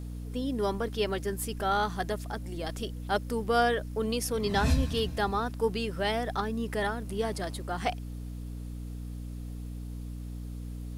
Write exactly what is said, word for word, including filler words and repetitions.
तीन नवंबर की इमरजेंसी का हदफ अदलिया थी। अक्टूबर उन्नीस सौ निन्यानवे के इकदामात को भी गैर आईनी करार दिया जा चुका है।